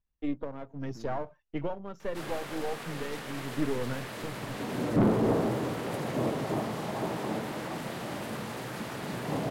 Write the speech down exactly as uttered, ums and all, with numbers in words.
e tornar comercial, igual uma série igual do Walking Dead virou, né?